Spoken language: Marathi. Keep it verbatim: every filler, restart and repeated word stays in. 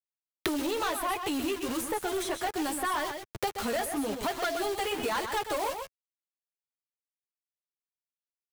तुम्ही माझा टीव्ही दुरुस्त करू शकत नसाल तर खरंच मोफत बदलून तरी द्याल का तो?